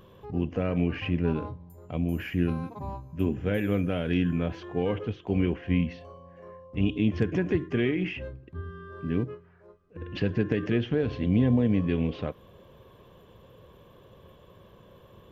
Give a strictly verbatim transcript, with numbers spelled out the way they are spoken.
botar a mochila, a mochila do velho andarilho nas costas, como eu fiz em, em setenta e três, entendeu? Em setenta e três foi assim, minha mãe me deu um sapato